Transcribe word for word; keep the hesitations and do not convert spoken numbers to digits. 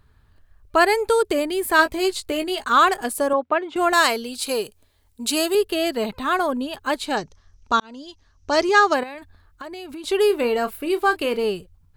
પરંતુ તેની સાથે જ તેની આડઅસરો પણ જોડાયેલી છે, જેવી કે રહેઠાણોની અછત, પાણી, પર્યાવરણ અને વીજળી વેડફવી વગેરે.